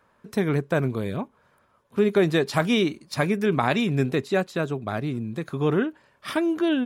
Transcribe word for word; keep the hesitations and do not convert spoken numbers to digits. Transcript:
혜택을 했다는 거예요. 그러니까 이제 자기 자기들 말이 있는데 찌아찌아족 말이 있는데 그거를 한글